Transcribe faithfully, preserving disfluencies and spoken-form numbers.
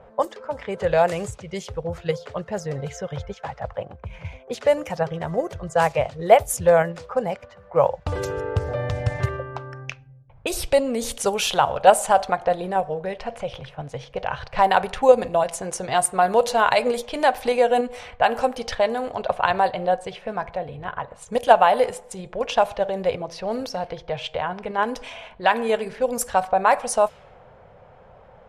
und konkrete Learnings, die dich beruflich und persönlich so richtig weiterbringen. Ich bin Katharina Muth und sage Let's Learn, Connect, Grow. Ich bin nicht so schlau, das hat Magdalena Rogel tatsächlich von sich gedacht. Kein Abitur, mit neunzehn zum ersten Mal Mutter, eigentlich Kinderpflegerin, dann kommt die Trennung und auf einmal ändert sich für Magdalena alles. Mittlerweile ist sie Botschafterin der Emotionen, so hatte ich der Stern genannt, langjährige Führungskraft bei Microsoft.